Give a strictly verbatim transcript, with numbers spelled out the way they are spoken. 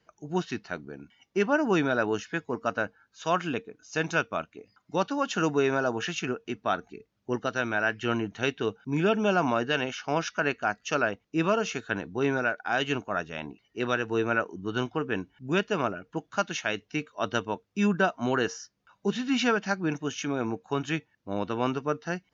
উপস্থিত থাকবেন। এবারও বইমেলা বসবে কলকাতার সল্টলেকের সেন্ট্রাল পার্কে। গত বছরও বইমেলা বসেছিল এই পার্কে। কলকাতার মেলার জন্য নির্ধারিত মিলন মেলা ময়দানে সংস্কারের কাজ চলায় এবারও সেখানে বইমেলার আয়োজন করা যায়নি। এবারে বইমেলার উদ্বোধন করবেন গুয়াতেমালার প্রখ্যাত সাহিত্যিক অধ্যাপক ইউডা মোরেস। অতিথি হিসেবে থাকবেন পশ্চিমবঙ্গের মুখ্যমন্ত্রী মমতা বন্দ্যোপাধ্যায়